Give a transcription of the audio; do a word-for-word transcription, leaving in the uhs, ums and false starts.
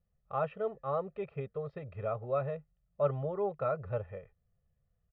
आश्रम आम के खेतों से घिरा हुआ है और मोरों का घर है।